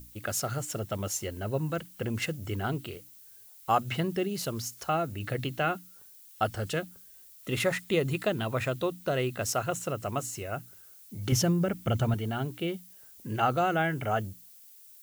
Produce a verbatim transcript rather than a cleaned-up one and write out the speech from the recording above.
एकसहस्रतमस्य नवम्बर् त्रिंशत् दिनाङ्के आभ्यन्तरी संस्था विघटिता अथ च त्रिषष्ट्यधिकनवशतोत्तरैकसहस्रतमस्य डिसेम्बर् प्रथमदिनाङ्के नागाल्याण्ड् राज्